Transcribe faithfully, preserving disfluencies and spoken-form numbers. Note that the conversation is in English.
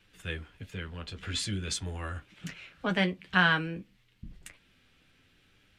if they if they want to pursue this more. Well, then um,